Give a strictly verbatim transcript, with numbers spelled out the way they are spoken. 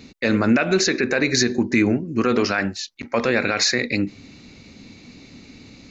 El mandat del secretari executiu dura dos anys i pot allargar-se en